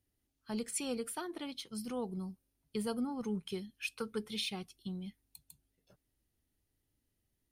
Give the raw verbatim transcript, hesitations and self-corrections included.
Алексей Александрович вздрогнул и загнул руки, чтоб потрещать ими.